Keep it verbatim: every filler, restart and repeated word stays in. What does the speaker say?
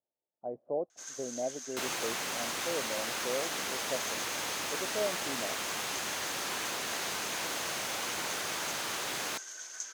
I thought they navigated based on pheromone trails or testing, but apparently not.